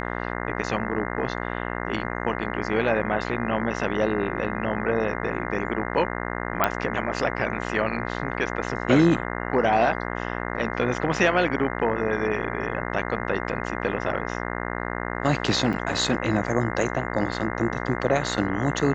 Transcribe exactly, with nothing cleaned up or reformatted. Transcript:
de que son grupos, y porque inclusive la de Mashley no me sabía el, el nombre de, de, del grupo, más que nada más la canción que está súper sí. curada. Entonces, ¿cómo se llama el grupo de, de, de Attack on Titan, si te lo sabes? No, es que son, son en Attack on Titan, como son tantas temporadas, son muchos